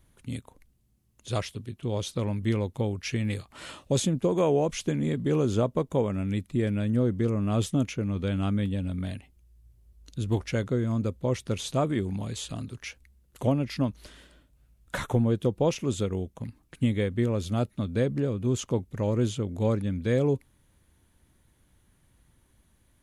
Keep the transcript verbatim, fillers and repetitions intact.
knjigu. Zašto bi tu ostalom bilo ko učinio? Osim toga, uopšte nije bila zapakovana, niti je na njoj bilo naznačeno da je namenjena meni. Zbog čega je onda poštar stavio u moje sanduče? Konačno, kako mu je to pošlo za rukom? Knjiga je bila znatno deblja od uskog proreza u gornjem delu,